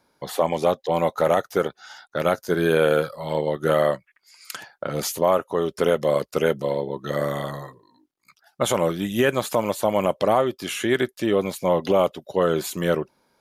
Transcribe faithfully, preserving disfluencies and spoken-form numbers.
samo zato ono karakter, karakter je ovoga stvar koju treba, treba ovoga, znači ono, jednostavno samo napraviti, širiti, odnosno gledati u kojoj smjeru